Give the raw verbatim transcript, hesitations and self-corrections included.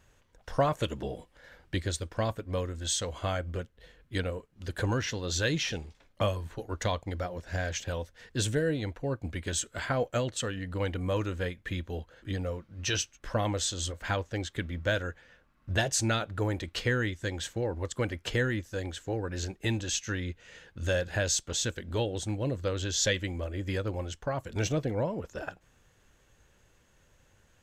profitable because the profit motive is so high. But, you know, the commercialization of what we're talking about with Hashed Health is very important, because how else are you going to motivate people? You know, just promises of how things could be better. That's not going to carry things forward. What's going to carry things forward is an industry that has specific goals, and one of those is saving money. The other one is profit. And there's nothing wrong with that.